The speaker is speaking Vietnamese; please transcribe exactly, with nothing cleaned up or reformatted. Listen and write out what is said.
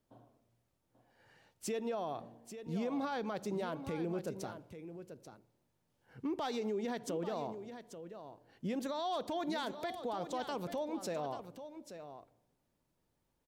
chiến nhỏ yếm hai mà chiến nhàn thèn nó mới chặt chặt唔把嘢用一係做咗，yếm就講哦，拖nhàn bách quảng再得唔通借哦。